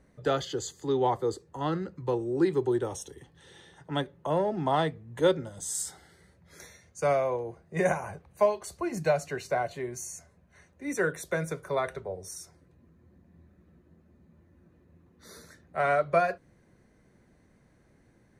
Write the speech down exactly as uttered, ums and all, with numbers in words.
Dust just flew off. It was unbelievably dusty. I'm like, oh my goodness. So yeah, folks, please dust your statues. These are expensive collectibles. Uh, but